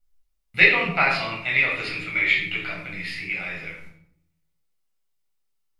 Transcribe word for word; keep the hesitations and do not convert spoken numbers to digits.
They don't pass on any of this information to company C either.